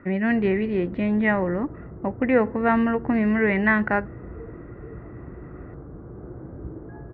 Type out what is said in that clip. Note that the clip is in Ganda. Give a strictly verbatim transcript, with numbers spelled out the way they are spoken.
emirundi ebiri egy'enjawulo okuli okuva mu lukumi mu lwenda